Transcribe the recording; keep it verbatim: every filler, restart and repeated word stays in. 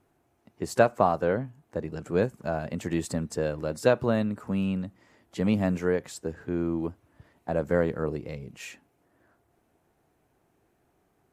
His stepfather that he lived with uh, introduced him to Led Zeppelin, Queen, Jimi Hendrix, The Who, at a very early age.